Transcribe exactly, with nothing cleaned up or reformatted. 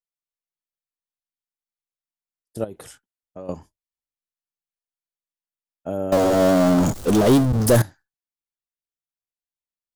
سترايكر. اه. آه، اللعيب ده